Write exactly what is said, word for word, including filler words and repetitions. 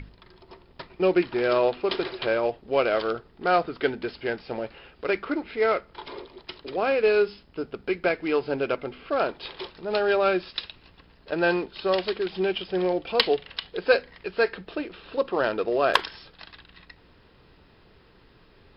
No big deal. Flip the tail. Whatever. Mouth is going to disappear in some way. But I couldn't figure out why it is that the big back wheels ended up in front. And then I realized, and then, so I was like, it's an interesting little puzzle. It's that, it's that complete flip around of the legs.